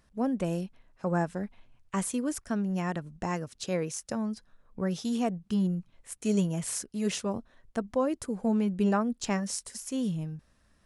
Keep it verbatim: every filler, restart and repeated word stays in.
One day, however, as he was coming out of a bag of cherry stones, where he had been stealing as usual, the boy to whom it belonged chanced to see him.